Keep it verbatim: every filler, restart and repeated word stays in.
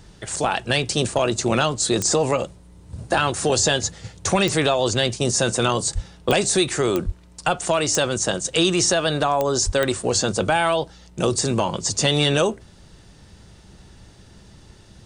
Flat, nineteen forty-two an ounce. We had silver down four cents, twenty-three dollars and nineteen cents an ounce. Light sweet crude up forty-seven cents, eighty-seven dollars and thirty-four cents a barrel. Notes and bonds. A ten-year note